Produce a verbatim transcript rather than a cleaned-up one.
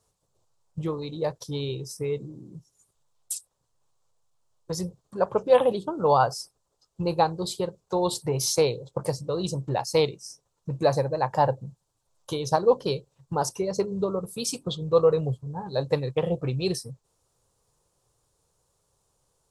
Yo diría que es el, pues el- la propia religión lo hace, negando ciertos deseos, porque así lo dicen, placeres, el placer de la carne, que es algo que más que hacer un dolor físico, es un dolor emocional, al tener que reprimirse.